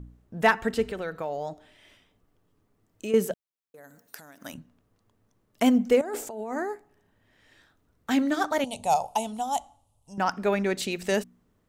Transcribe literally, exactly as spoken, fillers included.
that particular goal is here currently. And therefore, I'm not letting it go. I am not not going to achieve this.